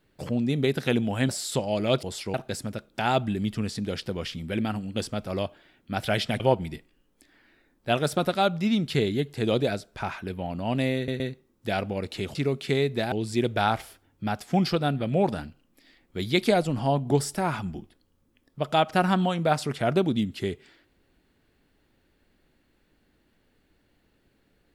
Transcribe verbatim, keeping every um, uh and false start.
خوندیم بیت خیلی مهم، سوالات خسرو قسمت قبل میتونستیم داشته باشیم ولی من اون قسمت حالا مطرحش نجواب میده. در قسمت قبل دیدیم که یک تعدادی از پهلوانان دربار کیخسرو رو که در زیر برف مدفون شدن و مردن و یکی از اونها گستهم بود و قبلتر هم ما این بحث رو کرده بودیم که